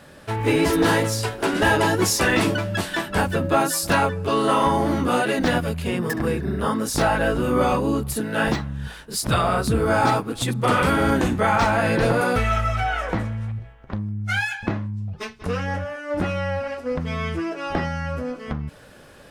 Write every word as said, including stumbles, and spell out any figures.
These nights are never the same. At the bus stop alone, but it never came. I'm waiting on the side of the road tonight. The stars are out, but you're burning brighter.